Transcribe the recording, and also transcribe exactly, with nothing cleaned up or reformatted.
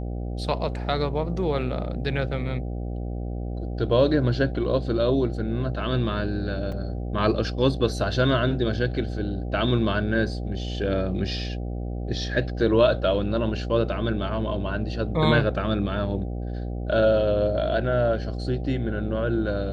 سقط حاجة برضو ولا الدنيا تمام؟ كنت بواجه مشاكل اه في الاول في ان انا اتعامل مع ال- مع الاشخاص، بس عشان انا عندي مشاكل في التعامل مع الناس، مش مش مش حتة الوقت او ان انا مش فاضي اتعامل معاهم او ما عنديش دماغ اه. اتعامل معاهم. آه، انا شخصيتي من النوع